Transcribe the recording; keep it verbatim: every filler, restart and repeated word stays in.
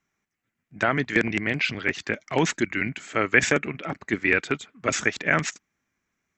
Damit werden die Menschenrechte ausgedünnt, verwässert und abgewertet, was recht ernst